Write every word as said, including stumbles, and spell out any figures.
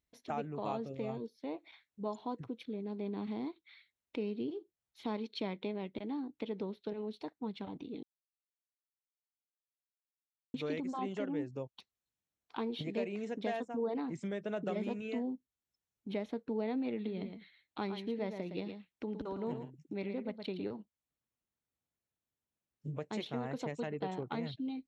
Because ताल्लुकात होगा। तेरा उससे बहुत कुछ लेना-देना है। तेरी सारी चैटें-वैटें ना तेरे दोस्तों ने मुझ तक पहुँचा दी है। अंश तो की एक तो बात स्क्रीनशॉट करूँ, भेज दो। अंश ये कर ही देख नहीं सकता जैसा ऐसा, तू है ना, इसमें इतना दम जैसा ही नहीं है। तू जैसा तू है ना मेरे लिए, अंश भी वैसा ही है। तुम दोनों मेरे लिए बच्चे ही हो। बच्चे अंश ने कहाँ मेरे हैं, को छह सब कुछ साल ही तो बताया। छोटे हैं। अंश ने